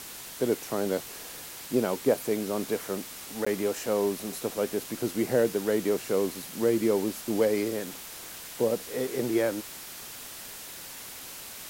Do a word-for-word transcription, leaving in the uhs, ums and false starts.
bit of trying to, you know, get things on different radio shows and stuff like this, because we heard the radio shows, radio was the way in. But in the end,